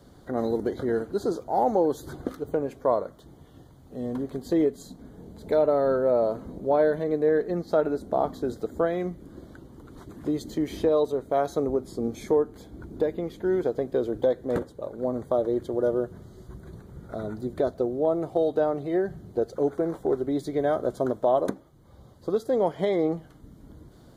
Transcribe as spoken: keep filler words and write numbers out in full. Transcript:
Working on a little bit here. This is almost the finished product, and you can see it's it's got our uh, wire hanging there. Inside of this box is the frame. These two shells are fastened with some short decking screws. I think those are deck mates, about one and five eighths or whatever. Um, you've got the one hole down here that's open for the bees to get out. That's on the bottom. So this thing will hang